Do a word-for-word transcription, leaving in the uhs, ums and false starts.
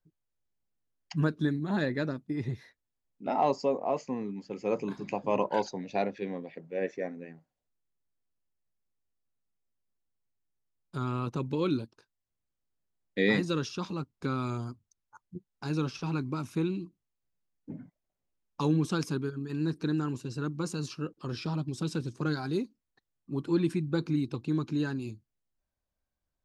ما تلمها يا جدع في ايه؟ لا اصلا اصلا المسلسلات اللي تطلع فيها رقاصه مش عارف ايه ما بحبهاش يعني دايما. آه طب بقول لك، ايه؟ عايز ارشح لك آه عايز ارشح لك بقى فيلم او مسلسل، بما اننا اتكلمنا عن المسلسلات بس عايز أشر- ارشح لك مسلسل تتفرج عليه وتقول لي فيدباك ليه، تقييمك ليه يعني ايه.